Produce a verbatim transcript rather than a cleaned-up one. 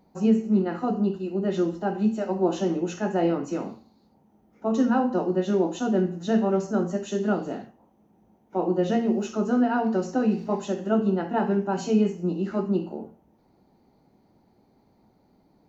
Z jezdni na chodnik i uderzył w tablicę ogłoszeń, uszkadzając ją. Po czym auto uderzyło przodem w drzewo rosnące przy drodze. Po uderzeniu uszkodzone auto stoi w poprzek drogi na prawym pasie jezdni i chodniku.